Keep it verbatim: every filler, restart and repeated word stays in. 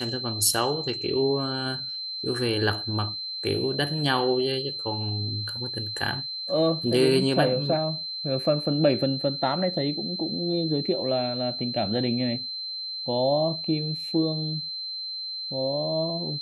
xem tới phần xấu thì kiểu ờ, kiểu về lật mặt, kiểu đánh nhau chứ, chứ còn không có tình cảm. ờ Hình thấy như cũng như chả hiểu bạn. sao. Ờ, phần phần bảy phần phần tám này thấy cũng cũng giới thiệu là là tình cảm gia đình này, có Kim Phương, có